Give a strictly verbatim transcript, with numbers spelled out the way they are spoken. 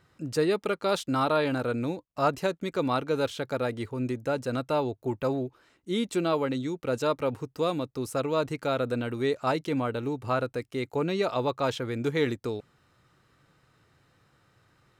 ಜಯಪ್ರಕಾಶ್ ನಾರಾಯಣರನ್ನು ಆಧ್ಯಾತ್ಮಿಕ ಮಾರ್ಗದರ್ಶಕರಾಗಿ ಹೊಂದಿದ್ದ ಜನತಾ ಒಕ್ಕೂಟವು, ಈ ಚುನಾವಣೆಯು ಪ್ರಜಾಪ್ರಭುತ್ವ ಮತ್ತು ಸರ್ವಾಧಿಕಾರದ ನಡುವೆ ಆಯ್ಕೆ ಮಾಡಲು ಭಾರತಕ್ಕೆ ಕೊನೆಯ ಅವಕಾಶವೆಂದು ಹೇಳಿತು.